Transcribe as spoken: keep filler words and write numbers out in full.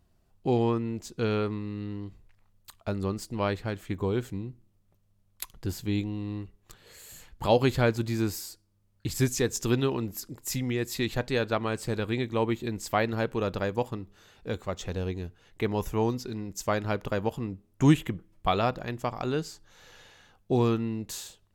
Und ähm, ansonsten war ich halt viel golfen. Deswegen brauche ich halt so dieses, ich sitze jetzt drinne und ziehe mir jetzt hier, ich hatte ja damals Herr der Ringe, glaube ich, in zweieinhalb oder drei Wochen, äh Quatsch, Herr der Ringe, Game of Thrones in zweieinhalb, drei Wochen durchgeballert, einfach alles. Und